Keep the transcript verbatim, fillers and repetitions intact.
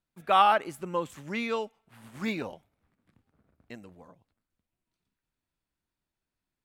of God is the most real, real in the world.